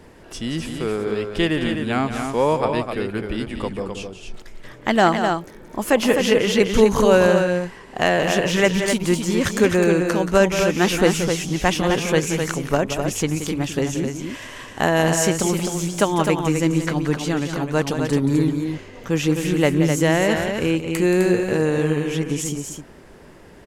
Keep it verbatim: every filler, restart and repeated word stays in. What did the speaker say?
euh, et quel est le lien fort avec euh, le pays du Cambodge? Alors, Alors en fait, je, je, j'ai pour... Euh, Euh, j'ai l'habitude de dire que le Cambodge m'a choisi. Je n'ai pas choisi le Cambodge, mais c'est lui qui m'a choisi. Euh, c'est en visitant avec des amis cambodgiens le Cambodge en deux mille que j'ai vu la misère et que euh, j'ai décidé